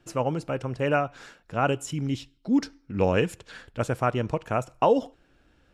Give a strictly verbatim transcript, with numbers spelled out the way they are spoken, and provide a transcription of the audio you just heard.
Warum es bei Tom Taylor gerade ziemlich gut läuft, das erfahrt ihr im Podcast. Auch